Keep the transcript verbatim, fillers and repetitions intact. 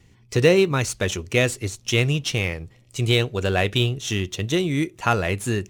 Today, my special guest is Jenny Chan. 今天我的来宾是陈真瑜，她来自